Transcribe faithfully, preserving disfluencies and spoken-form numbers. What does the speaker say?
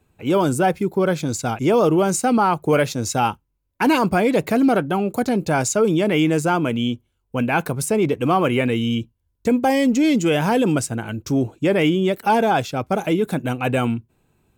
yawan zafi ko rashinsa, yawan ruwan sama ko rashinsa. Ana amfani da kalmar don kwatanta sauyin yanayi na zamani wanda aka fi sani da ɗumamar yanayi. Tun bayan juyin juya halin masana'antu, yanayin ya ƙara shafar ayyukan ɗan adam.